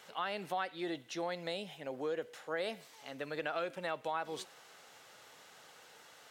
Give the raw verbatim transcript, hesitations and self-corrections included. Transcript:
I invite you to join me in a word of prayer, and then we're going to open our Bibles.